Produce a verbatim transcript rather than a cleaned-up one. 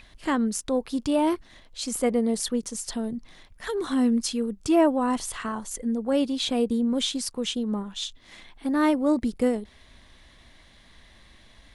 "Come, Storky dear," she said in her sweetest tone, "come home to your dear wife's house in the wady, shady, mushy, squishy marsh, and I will be good."